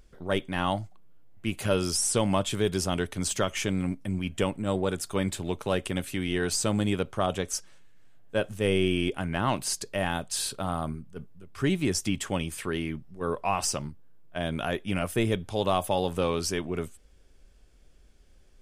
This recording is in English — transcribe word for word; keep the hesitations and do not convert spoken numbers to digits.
right now because so much of it is under construction and we don't know what it's going to look like in a few years. So many of the projects that they announced at um, the, the previous D twenty-three were awesome. And I, you know, if they had pulled off all of those, it would have